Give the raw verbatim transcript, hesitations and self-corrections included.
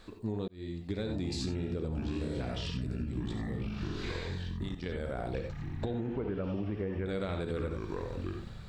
uno dei grandissimi della musica jazz e del musical in generale, comunque della musica in generale, per